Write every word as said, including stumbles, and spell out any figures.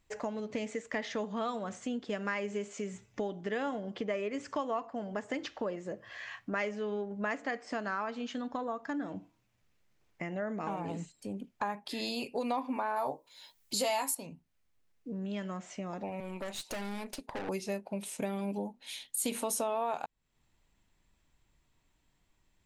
como não tem esses cachorrão, assim, que é mais esses podrão, que daí eles colocam bastante coisa. Mas o mais tradicional a gente não coloca, não. É normal Ah, mesmo. entendi. Aqui o normal já é assim, Minha Nossa Senhora. com bastante coisa, com frango. Se for só